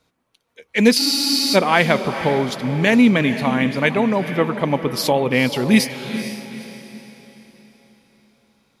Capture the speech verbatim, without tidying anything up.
And this is that I have proposed many, many times, and I don't know if we've ever come up with a solid answer, at least